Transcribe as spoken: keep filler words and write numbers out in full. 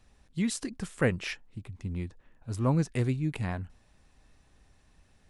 You stick to French, he continued, as long as ever you can.